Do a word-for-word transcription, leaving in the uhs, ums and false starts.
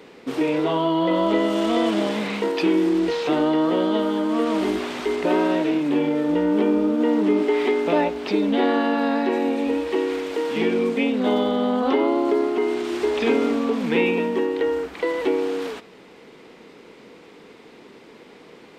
belong to somebody new, but tonight you belong to me.